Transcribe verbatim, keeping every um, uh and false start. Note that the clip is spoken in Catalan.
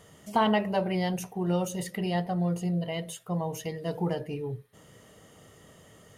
Aquest ànec de brillants colors és criat a molts indrets com a ocell decoratiu.